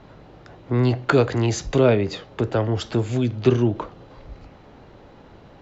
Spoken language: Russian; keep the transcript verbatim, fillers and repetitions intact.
никак не исправить потому что вы друг